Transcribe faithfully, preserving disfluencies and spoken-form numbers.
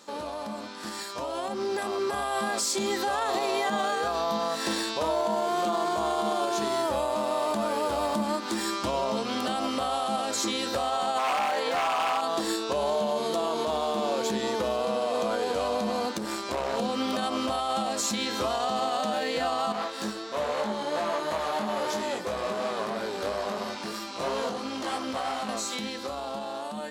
Om Namah Shivaya. Om Namah Shivaya. Om Namah Shivaya. Om Namah Shivaya. Om Namah Shivaya. Om Namah Shivaya.